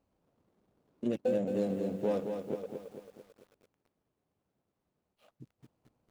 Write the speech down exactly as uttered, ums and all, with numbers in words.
Yeah, yeah, yeah, yeah. What, what, what?